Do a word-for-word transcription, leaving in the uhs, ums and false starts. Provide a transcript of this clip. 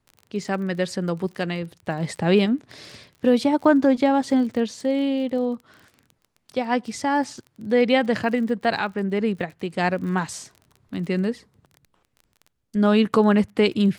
quizás meterse en dos bootcamp está, está bien, pero ya cuando ya vas en el tercero, ya quizás deberías dejar de intentar aprender y practicar más, ¿me entiendes? No ir como en este